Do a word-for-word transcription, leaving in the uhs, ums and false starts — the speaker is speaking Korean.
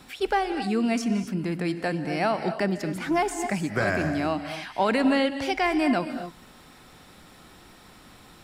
휘발유 이용하시는 분들도 있던데요. 옷감이 좀 상할 수가 있거든요. 네. 얼음을 팩 안에 넣고